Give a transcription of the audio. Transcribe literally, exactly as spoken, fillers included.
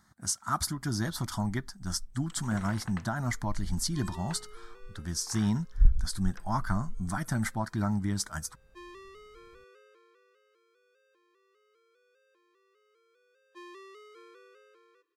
es absolute Selbstvertrauen gibt, das du zum Erreichen deiner sportlichen Ziele brauchst, und du wirst sehen, dass du mit Orca weiter im Sport gelangen wirst als du.